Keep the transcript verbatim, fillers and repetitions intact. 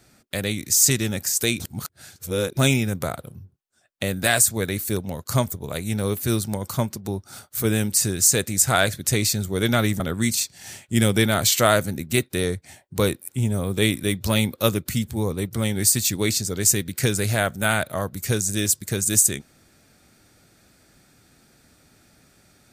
and they sit in a state for complaining about them. And that's where they feel more comfortable. Like, you know, it feels more comfortable for them to set these high expectations where they're not even going to reach, you know, they're not striving to get there, but, you know, they, they blame other people, or they blame their situations, or they say because they have not, or because of this, because this thing.